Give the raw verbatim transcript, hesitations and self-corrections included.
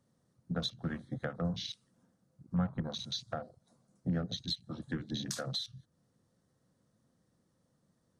descodificadors, màquines d'estat i els dispositius digitals.